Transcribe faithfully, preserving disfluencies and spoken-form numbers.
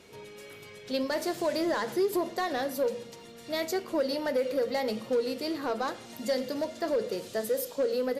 लिंबाच्या फोडी रात्री झोपताना झोपण्याच्या खोलीमध्ये ठेवल्याने खोलीतील हवा जंतुमुक्त होते, तसेच खोलीमध्ये